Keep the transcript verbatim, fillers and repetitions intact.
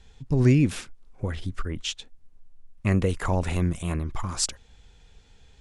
believe what he preached, and they called him an impostor.